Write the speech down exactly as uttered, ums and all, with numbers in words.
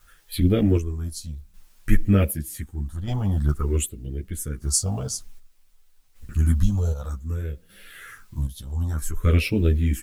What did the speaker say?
всегда можно найти пятнадцать секунд времени для того, чтобы написать смс. Любимая, родная, у меня все хорошо, надеюсь,